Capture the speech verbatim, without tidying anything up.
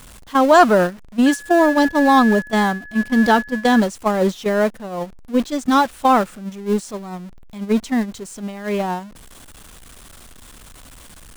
However, these four went along with them and conducted them as far as Jericho, which is not far from Jerusalem, and returned to Samaria.